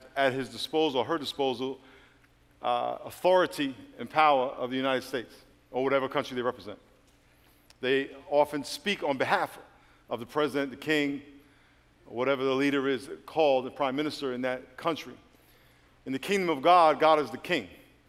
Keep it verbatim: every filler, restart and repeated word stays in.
at his disposal, her disposal, uh, authority and power of the United States or whatever country they represent. They often speak on behalf of the president, the king, or whatever the leader is called, the prime minister in that country. In the kingdom of God, God is the king.